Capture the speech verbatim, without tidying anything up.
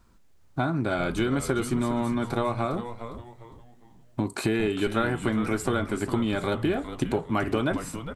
Anda, yo de mesero si no, no he trabajado. Ok, yo trabajé fue en restaurantes de comida rápida, tipo McDonald's.